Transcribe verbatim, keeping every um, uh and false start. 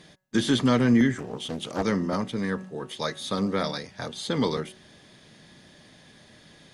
This is not unusual since other mountain airports like Sun Valley have similar